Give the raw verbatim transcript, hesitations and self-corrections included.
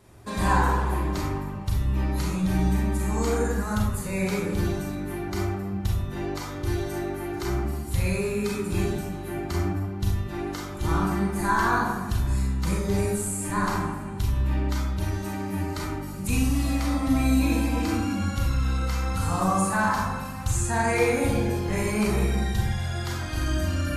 Sarebbe